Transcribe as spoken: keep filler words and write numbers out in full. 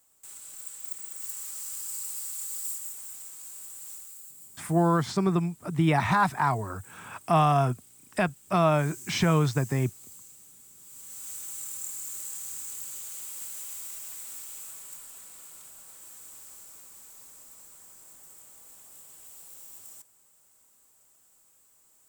For some of the the uh, half hour uh, uh, shows that they